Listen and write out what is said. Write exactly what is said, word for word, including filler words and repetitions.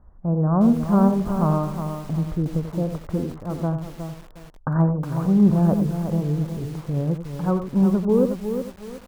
A long time passed, and Peter said to each other, "I wonder if there is a church out in the woods?"